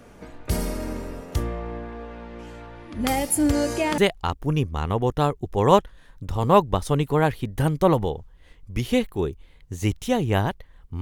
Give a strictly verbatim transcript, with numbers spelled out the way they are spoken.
যে আপুনি মানৱতাৰ ওপৰত ধনক বাছনি কৰাৰ সিদ্ধান্ত ল'ব, বিশেষকৈ যেতিয়া ইয়াত